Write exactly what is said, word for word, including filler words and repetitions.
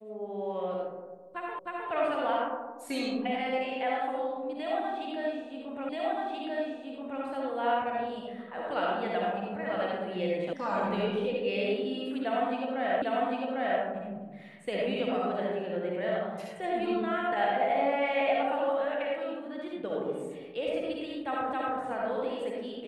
para comprar o celular. Sim. Aí ela falou, me deu umas dicas de comprar, me deu umas dicas de comprar um celular pra mim. Aí eu, claro, ia dar uma dica pra ela, né? Eu ia deixar. Claro. Então eu cheguei e fui dar uma dica pra ela, dar uma dica pra ela. Serviu de alguma coisa a dica que eu dei pra ela? Serviu nada. É, ela falou, eu tô em dúvida de dois. Esse aqui tem tal, tal processador, tem esse aqui.